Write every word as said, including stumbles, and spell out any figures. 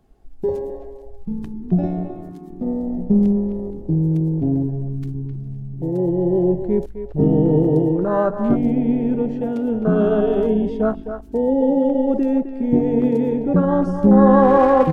O che pona dirșeleșa, o de che grasa